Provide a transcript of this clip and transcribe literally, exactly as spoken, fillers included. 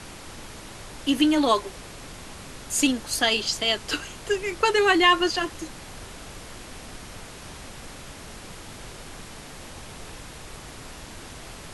E vinha logo cinco, seis, sete, oito. E quando eu olhava já...